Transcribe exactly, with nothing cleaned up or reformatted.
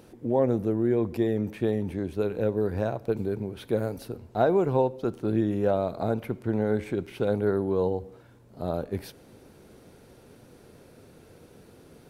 One of the real game changers that ever happened in Wisconsin. I would hope that the uh, Entrepreneurship Center will uh,